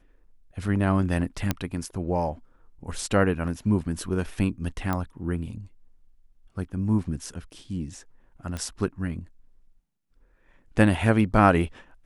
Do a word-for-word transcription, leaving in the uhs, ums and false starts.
Every now and then it tapped against the wall, or started on its movements with a faint metallic ringing, like the movements of keys on a split ring. Then a heavy body,